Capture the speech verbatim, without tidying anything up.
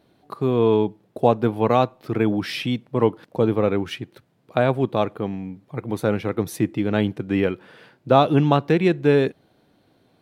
că cu adevărat reușit, mă rog, cu adevărat reușit. Ai avut Arkham, Arkham Asylum și Arkham City înainte de el. Dar în materie de